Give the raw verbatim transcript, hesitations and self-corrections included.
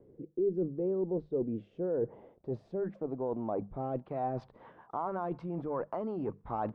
It is available, so be sure to search for the Golden Mike Podcast on iTunes or any podcast